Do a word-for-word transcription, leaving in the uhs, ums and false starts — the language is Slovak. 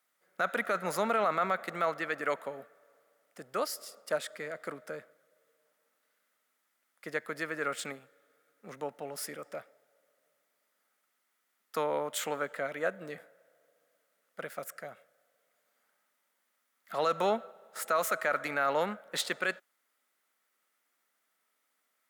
Napríklad mu zomrela mama, keď mal deväť rokov. To je dosť ťažké a kruté. Keď ako deväťročný už bol polosirota. To človeka riadne prefacká. Alebo stal sa kardinálom ešte pred